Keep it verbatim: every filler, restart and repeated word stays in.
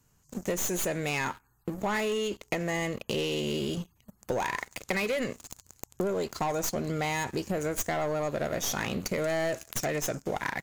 this is a matte white and then a black. And I didn't really call this one matte because it's got a little bit of a shine to it, so I just said black.